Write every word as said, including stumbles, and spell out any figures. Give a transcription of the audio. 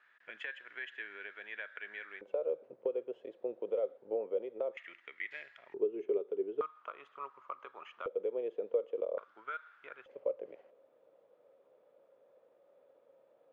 În ceea ce privește revenirea premierului în țară, pot decât să-i spun cu drag bun venit, n-am știut că vine, am văzut și eu la televizor, dar este un lucru foarte bun și dacă de mâine se întoarce la guvern, iar este foarte bine.